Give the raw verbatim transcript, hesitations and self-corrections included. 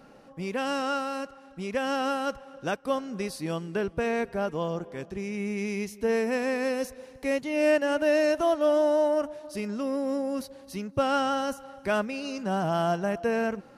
Mirad, mirad la condición del pecador, que triste es, que llena de dolor, sin luz, sin paz, camina a la eternidad.